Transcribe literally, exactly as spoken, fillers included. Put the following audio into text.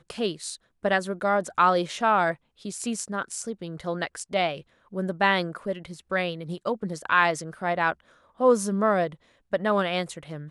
case, but as regards Ali Shar, he ceased not sleeping till next day, when the bang quitted his brain, and he opened his eyes and cried out, "O Zumurrud!" but no one answered him.